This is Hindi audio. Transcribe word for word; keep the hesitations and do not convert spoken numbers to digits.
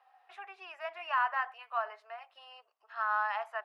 छोटी चीजें जो याद आती हैं कॉलेज में कि हाँ ऐसा